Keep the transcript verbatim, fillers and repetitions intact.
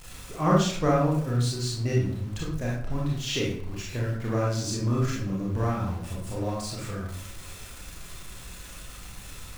Arched brow of Ursus Nidden took that pointed shape which characterizes emotion on the brow of a philosopher.